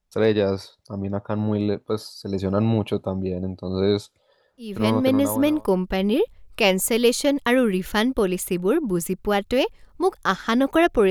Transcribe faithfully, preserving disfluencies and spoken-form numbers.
estrellas, también acá muy, le- pues se lesionan mucho también, entonces event uno no tiene una buena management base. কোম্পানীৰ cancellation আৰু refund পলিচিবোৰ বুজি পোৱাটোৱে মোক আশা নকৰা